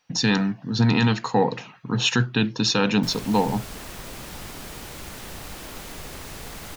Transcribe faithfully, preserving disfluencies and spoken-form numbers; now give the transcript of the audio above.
Its Inn was an inn of court, restricted to serjeants at law.